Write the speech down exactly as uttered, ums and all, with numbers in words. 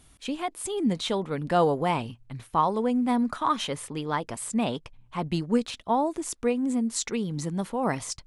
She had seen the children go away, and following them cautiously like a snake, had bewitched all the springs and streams in the forest.